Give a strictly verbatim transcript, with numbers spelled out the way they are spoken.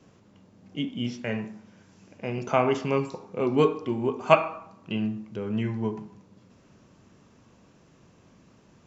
it is an encouragement for a work to work hard in the new world